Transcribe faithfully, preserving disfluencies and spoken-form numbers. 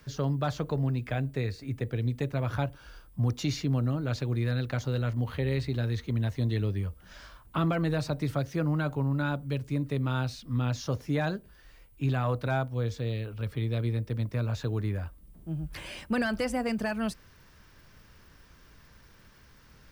Son vasocomunicantes y te permite trabajar muchísimo, ¿no?, la seguridad en el caso de las mujeres y la discriminación y el odio. Ambas me da satisfacción, una con una vertiente más, más social y la otra pues eh, referida evidentemente a la seguridad. Uh-huh. Bueno, antes de adentrarnos